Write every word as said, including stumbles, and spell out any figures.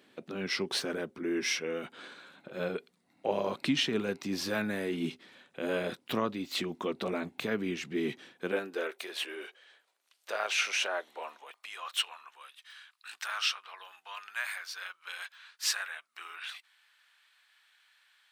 hát nagyon sok szereplős, a kísérleti zenei tradíciókkal talán kevésbé rendelkező társaságban, vagy piacon, vagy társadalomban nehezebb szerepből